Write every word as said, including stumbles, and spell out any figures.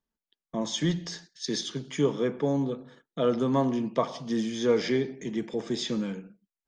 Ensuite, ces structures répondent à la demande d'une partie des usagers et des professionnels.